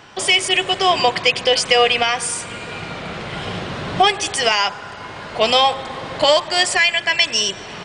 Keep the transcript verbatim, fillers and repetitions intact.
構成することを目的としております。本日はこの航空祭のために